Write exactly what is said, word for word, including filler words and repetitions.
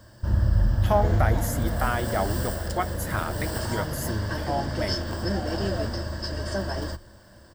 湯底是帶有肉骨茶的藥膳湯味